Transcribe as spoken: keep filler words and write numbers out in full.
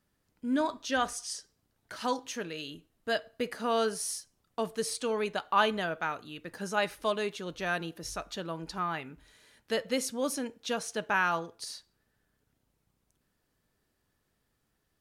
not just culturally, but because of the story that I know about you, because I've followed your journey for such a long time, that this wasn't just about